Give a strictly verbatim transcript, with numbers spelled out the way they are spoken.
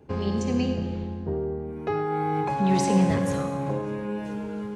mean to me? And you were singing that song.